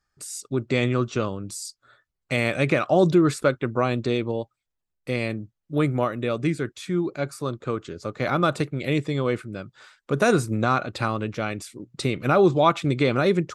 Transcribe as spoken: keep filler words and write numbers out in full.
with Daniel Jones. And again, all due respect to Brian Daboll and Wink Martindale, these are two excellent coaches. Okay, I'm not taking anything away from them, but that is not a talented Giants team. And I was watching the game, and I even